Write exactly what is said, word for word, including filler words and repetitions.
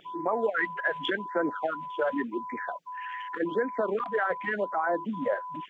موعد الجلسة الخامسة للانتخاب. الجلسة الرابعة كانت عادية